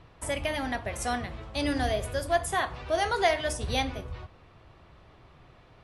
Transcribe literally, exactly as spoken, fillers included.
acerca de una persona. En uno de estos WhatsApp podemos leer lo siguiente.